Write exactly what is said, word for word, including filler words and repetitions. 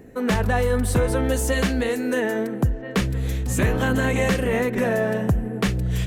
Әрдайым сөзімі сен менің, сен ғана керегі.